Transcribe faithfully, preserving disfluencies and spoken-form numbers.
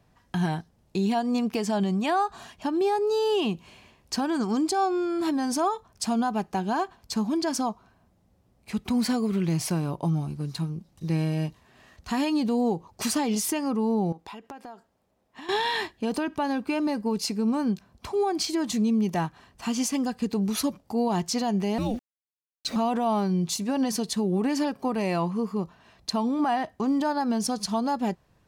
아, 이현님께서는요, 현미 언니, 저는 운전하면서 전화 받다가 저 혼자서 교통사고를 냈어요. 어머, 이건 좀, 네. 다행히도 구사일생으로 발바닥 여덟 반을 꿰매고 지금은 통원 치료 중입니다. 다시 생각해도 무섭고 아찔한데요. 저런, 주변에서 저 오래 살 거래요. 흐흐. 정말 운전하면서 전화 받,